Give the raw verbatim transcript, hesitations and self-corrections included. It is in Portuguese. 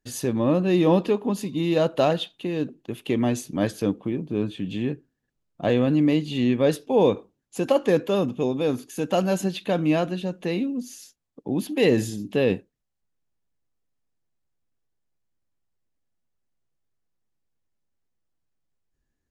de semana e ontem eu consegui ir à tarde porque eu fiquei mais, mais tranquilo durante o dia. Aí eu animei de ir. Mas, pô, você tá tentando, pelo menos? Porque você tá nessa de caminhada já tem uns, uns meses, não tem?